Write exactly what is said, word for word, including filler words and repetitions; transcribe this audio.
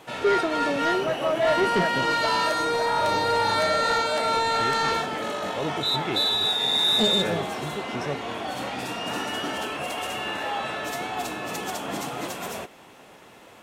일 정도는 할 수 있대. 나도 또 본 게 있어. 네, 중국 기사.